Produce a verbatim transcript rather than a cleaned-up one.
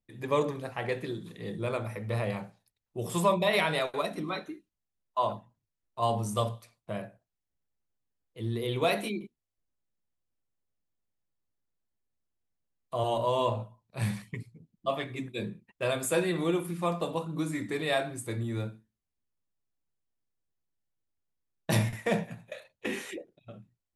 دي برضه من الحاجات ال- اللي انا بحبها يعني. وخصوصا بقى يعني اوقات الوقت. اه. اه بالظبط. ف ال- الوقت. اه اه. اتفق جدا، ده انا مستني بيقولوا في فار طباخ الجزء التاني قاعد مستنيه ده.